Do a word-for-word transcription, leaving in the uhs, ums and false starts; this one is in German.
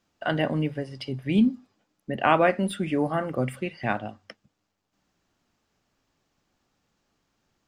an der Universität Wien mit Arbeiten zu Johann Gottfried Herder.